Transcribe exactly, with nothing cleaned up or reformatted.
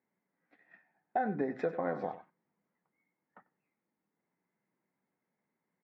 Anda ay ttafeɣ iẓra?